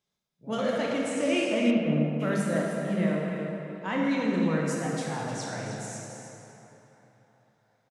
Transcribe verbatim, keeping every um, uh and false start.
Well, if I could say anything first that, you know, I'm reading the words that Travis writes.